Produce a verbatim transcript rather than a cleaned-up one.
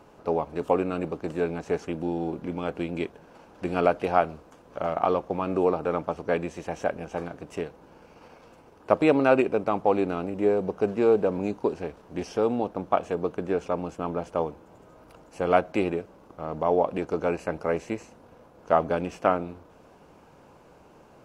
atau wang. Dia Paulina ni bekerja dengan saya seribu lima ratus ringgit dengan latihan uh, ala komando lah dalam pasukan edisi siasat yang sangat kecil. Tapi yang menarik tentang Paulina ni, dia bekerja dan mengikut saya di semua tempat saya bekerja selama sembilan belas tahun. Saya latih dia, uh, bawa dia ke garisan krisis, ke Afghanistan,